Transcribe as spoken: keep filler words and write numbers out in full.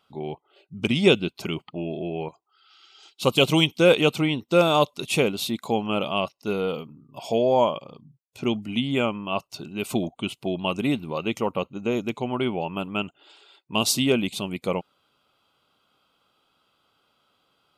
och bred trupp och, och så att jag tror inte jag tror inte att Chelsea kommer att eh, ha problem att det är fokus på Madrid, va. Det är klart att det, det kommer det ju vara, men men man ser liksom vilka de